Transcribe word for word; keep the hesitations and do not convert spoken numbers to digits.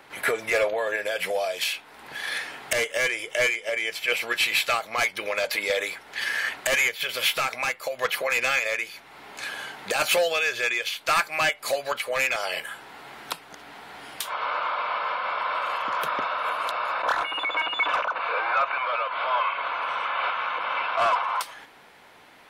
He couldn't get a word in edgewise. Hey, Eddie, Eddie, Eddie, it's just Richie Stock Mike doing that to you, Eddie. Eddie, it's just a Stock Mike Cobra twenty-nine, Eddie. That's all it is, Eddie, a Stock Mike Cobra twenty-nine. Nothing but a bum. Oh.